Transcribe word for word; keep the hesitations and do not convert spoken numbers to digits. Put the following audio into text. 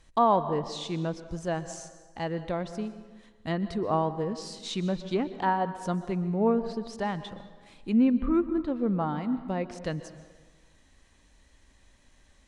All this she must possess, added Darcy, and to all this she must yet add something more substantial, in the improvement of her mind by extensive